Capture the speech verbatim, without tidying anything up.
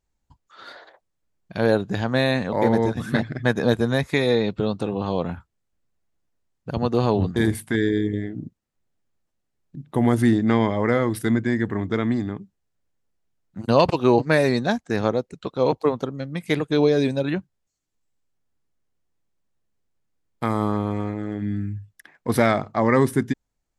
A ver, déjame. Ok, me, Oh, tenés- me, me- me tenés que preguntar vos ahora. Damos dos a uno. este, ¿cómo así? No, ahora usted me tiene que preguntar a mí, ¿no? No, porque vos me adivinaste. Ahora te toca a vos preguntarme a mí qué es lo que voy a adivinar yo. Am, o sea, ahora usted tiene